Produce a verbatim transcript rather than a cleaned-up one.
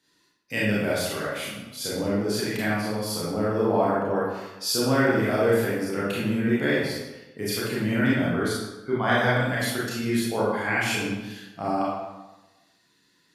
in the best direction, similar to the city council, similar to the water board, similar to the other things that are community-based. It's for community members who might have an expertise or passion uh,